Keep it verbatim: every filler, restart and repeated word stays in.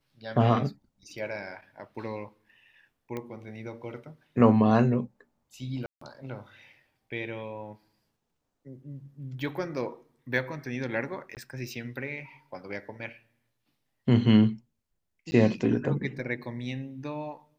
Ya me Ajá. iniciar a, a puro, puro contenido corto. Lo malo. Sí, lo malo. Pero yo cuando veo contenido largo es casi siempre cuando voy a comer. Uh-huh. Cierto, y yo lo también. que te recomiendo